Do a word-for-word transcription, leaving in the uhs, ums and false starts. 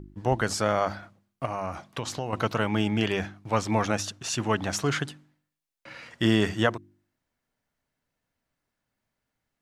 Бога за а, то слово, которое мы имели возможность сегодня слышать. И я бы